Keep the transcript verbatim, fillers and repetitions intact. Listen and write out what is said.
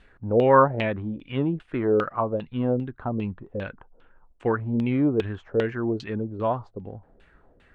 nor had he any fear of an end coming to it, for he knew that his treasure was inexhaustible.